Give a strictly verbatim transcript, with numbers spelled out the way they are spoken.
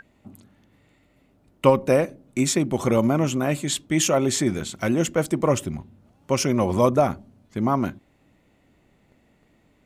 τότε είσαι υποχρεωμένος να έχεις πίσω αλυσίδες. Αλλιώς πέφτει πρόστιμο. Πόσο είναι, ογδόντα, θυμάμαι.